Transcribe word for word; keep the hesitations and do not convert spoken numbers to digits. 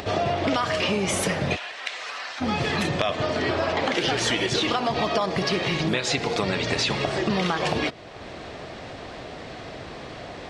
Marcus. Pardon. Je suis désolé. Je suis vraiment contente que tu aies pu venir. Merci pour ton invitation. Mon mari.